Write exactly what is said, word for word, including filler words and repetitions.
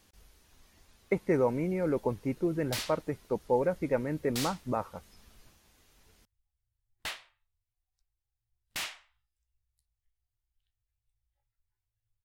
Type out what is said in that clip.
Este dominio lo constituyen las partes topográficamente más bajas.